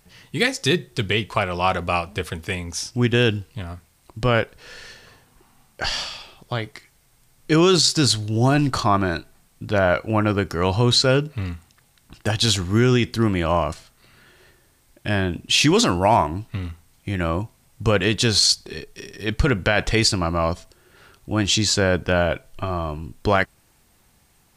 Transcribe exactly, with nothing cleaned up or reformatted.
You guys did debate quite a lot about different things. We did. Yeah. But, like, it was this one comment that one of the girl hosts said mm. that just really threw me off. And she wasn't wrong, mm. you know, but it just, it, it put a bad taste in my mouth when she said that um, black